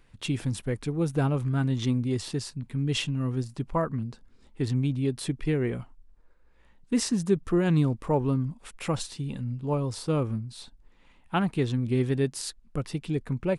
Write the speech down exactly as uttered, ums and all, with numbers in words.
Chief Inspector was that of managing the Assistant Commissioner of his department, his immediate superior. This is the perennial problem of trusty and loyal servants. Anarchism gave it its particular complexity.